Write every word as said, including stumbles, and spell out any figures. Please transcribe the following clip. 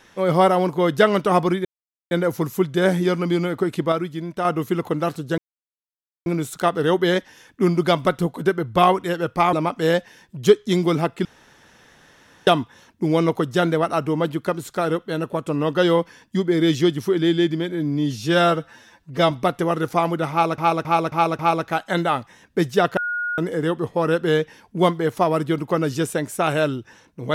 o e hoore amon ko janggonto habaruji ende e fulfulde yerno mbino ko kibaruji ni taado filo ko darto jangni sukaɓe rewɓe ɗum du gam batte hokkude ɓe bawɗe ɓe paala mabɓe joƴƴingol hakkille jam ɗum wonno ko jande waɗa dow majju kamɓe sukaɓe rewɓe ne ko to nogayo yuɓe région ji fo e ley leydi meɗen Niger gam batte warde famude haala haala haala haala haala ka endan ɓe jiya e rewɓe hooreɓe wonɓe fawar jonde kono G cinq Sahel